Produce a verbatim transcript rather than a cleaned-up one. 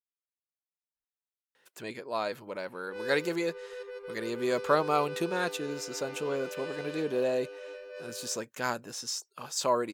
to make it live or whatever. We're gonna give you we're gonna give you a promo in two matches. Essentially, that's what we're gonna do today. And it's just like, God, this is oh, it's already